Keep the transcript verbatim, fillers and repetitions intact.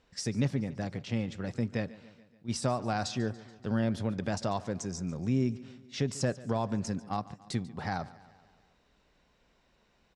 significant that could change. But I think that we saw it last year. The Rams, one of the best offenses in the league, should set Robinson up to have